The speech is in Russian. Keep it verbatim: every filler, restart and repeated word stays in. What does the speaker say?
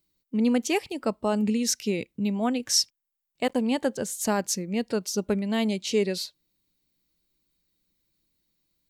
Мнемотехника по-английски mnemonics — это метод ассоциации, метод запоминания через